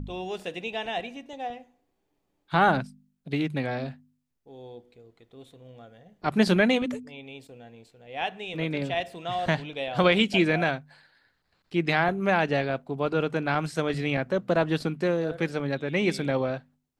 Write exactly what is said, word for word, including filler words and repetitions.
तो वो सजनी गाना अरिजीत ने गाया है? हाँ, अरिजीत ने गाया है। ओके ओके, तो सुनूंगा मैं। आपने सुना नहीं अभी तक? नहीं नहीं सुना, नहीं सुना, याद नहीं है, नहीं मतलब शायद सुना और भूल गया नहीं। हूँ वही चीज है ऐसा। ना, कि ध्यान में आ जाएगा आपको। बहुत बार होता है नाम से समझ नहीं आता, पर आप जो सुनते हो फिर समझ आता है, नहीं ये सुना हुआ है।